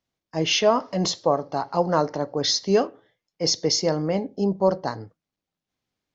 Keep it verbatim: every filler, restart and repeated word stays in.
Això ens porta a una altra qüestió especialment important.